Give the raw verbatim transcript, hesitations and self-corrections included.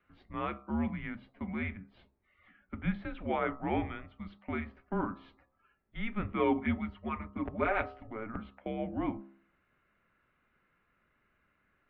not earliest to latest. This is why Romans was placed first, even though it was one of the last letters Paul wrote.